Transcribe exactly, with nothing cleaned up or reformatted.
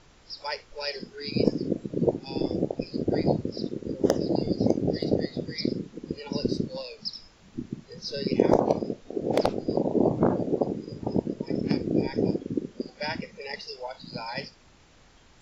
Spike Glider Breeze. Um, breeze, breeze, breeze, breeze, and then it'll explode. And so you have to like have backup. On the back, it can actually watch his eyes.